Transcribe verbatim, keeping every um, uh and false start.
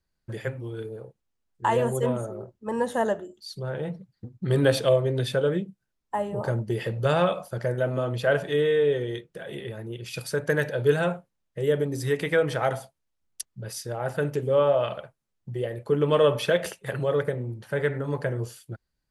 بيحبوا اللي هي ايوه منى. سمسم منة شلبي. اسمها ايه؟ منى ش... اه منى شلبي. ايوه. وكان بيحبها، فكان لما مش عارف ايه يعني الشخصية التانية تقابلها، هي بالنسبة هي كده كده مش عارفة، بس عارفة انت اللي هو بي- يعني كل مرة بشكل يعني مرة كان فاكر ان هم كانوا في